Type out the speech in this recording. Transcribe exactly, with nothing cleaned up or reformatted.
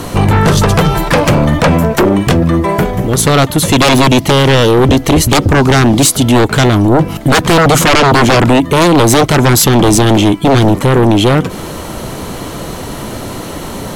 Bonsoir à tous fidèles auditeurs et auditrices des programmes du studio Kalangu. Le thème du forum d'aujourd'hui est les interventions des O N G humanitaires au Niger.